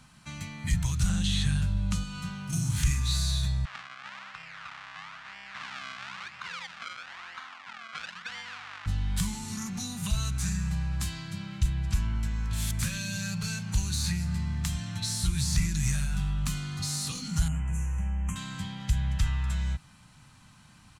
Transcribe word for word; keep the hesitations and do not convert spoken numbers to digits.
nie poda się uwieść. Турбувати в тебе осінь, сузір'я сонна.